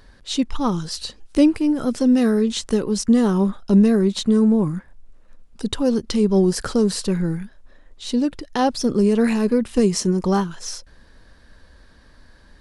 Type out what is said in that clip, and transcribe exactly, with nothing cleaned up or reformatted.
She paused, thinking of the marriage that was now a marriage no more. The toilet table was close to her. She looked absently at her haggard face in the glass.